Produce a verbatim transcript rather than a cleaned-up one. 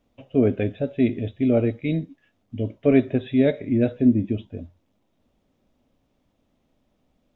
Moztu eta itsatsi estiloarekin doktore tesiak idazten dituzte.